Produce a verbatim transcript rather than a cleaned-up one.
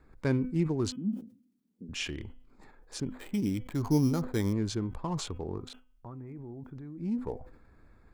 then evil is she, since he to whom nothing is impossible is unable to do evil.